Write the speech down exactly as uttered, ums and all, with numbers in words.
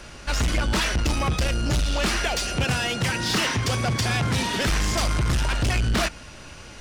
I see a light through my bedroom window, but I ain't got shit but the patent pencil. I can't wait.